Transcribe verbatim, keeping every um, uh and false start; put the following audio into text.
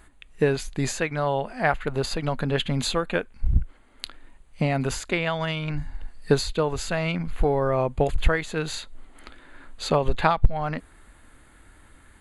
is the signal after the signal conditioning circuit, and the scaling is still the same for uh, both traces. So the top one